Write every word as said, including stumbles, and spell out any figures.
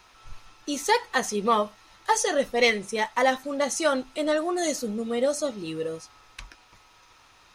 Isaac Asimov hace referencia a la Fundación en algunos de sus numerosos libros.